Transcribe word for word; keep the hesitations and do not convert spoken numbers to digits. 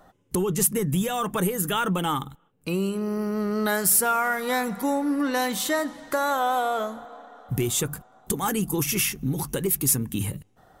तो वो जिसने दिया और परहेजगार बना। इन्न सअयकुम लशत्ता, बेशक तुम्हारी कोशिश मुख्तलिफ किस्म की है।